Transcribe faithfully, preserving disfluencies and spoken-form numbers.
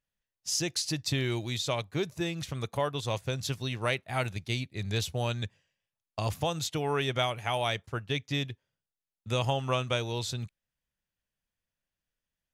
six to two. We saw good things from the Cardinals offensively right out of the gate in this one. A fun story about how I predicted the home run by Wilson.